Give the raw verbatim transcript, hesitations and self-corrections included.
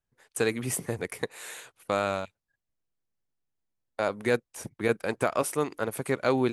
تسلك بيه اسنانك. ف بجد بجد انت اصلا، انا فاكر اول